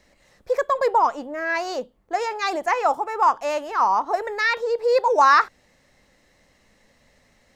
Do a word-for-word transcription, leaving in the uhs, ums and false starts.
พี่ก็ต้องไปบอกอีกไงแล้วยังไงหรือจะให้โยเขาไปบอกเองนี่หรอเฮ้ยมันหน้าที่พี่ปะวะ